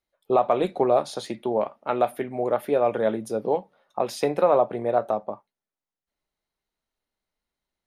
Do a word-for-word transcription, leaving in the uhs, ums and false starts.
La pel·lícula se situa, en la filmografia del realitzador, al centre de la primera etapa.